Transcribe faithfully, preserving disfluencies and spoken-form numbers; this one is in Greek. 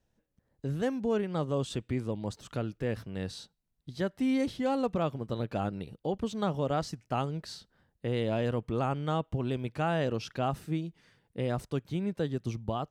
δεν μπορεί να δώσει επίδομα στους καλλιτέχνες γιατί έχει άλλα πράγματα να κάνει, όπως να αγοράσει τάγκς, ε, αεροπλάνα, πολεμικά αεροσκάφη, ε, αυτοκίνητα για τους μπατ